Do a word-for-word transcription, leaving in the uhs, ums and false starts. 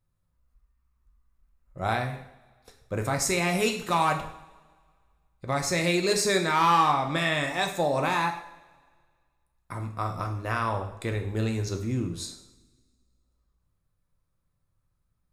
Right? But if I say I hate God, if I say, hey, listen, ah, man, F all that, I'm, I'm now getting millions of views.